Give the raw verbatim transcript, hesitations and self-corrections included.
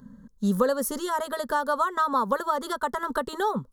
இவ்வளவு சிறிய அறைகளுக்காகவா நாம் அவ்வளவு அதிக கட்டணம் கட்டினோம்?